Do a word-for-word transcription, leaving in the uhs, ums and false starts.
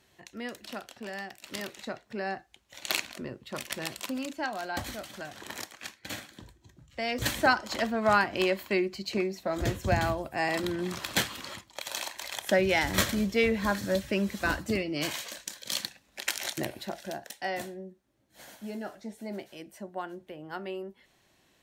Milk chocolate, milk chocolate, milk chocolate. Can you tell I like chocolate? There's such a variety of food to choose from as well. Um, so yeah, if you do have a think about doing it, milk chocolate, um, you're not just limited to one thing. I mean,